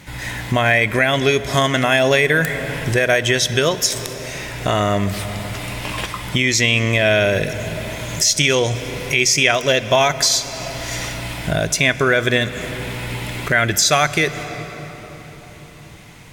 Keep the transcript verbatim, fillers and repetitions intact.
My ground loop hum annihilator that I just built um, using uh, steel A C outlet box, uh, tamper evident grounded socket,